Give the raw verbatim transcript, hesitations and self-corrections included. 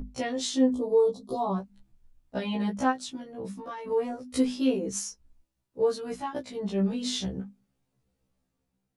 tension toward God by an attachment of my will to His was without intermission.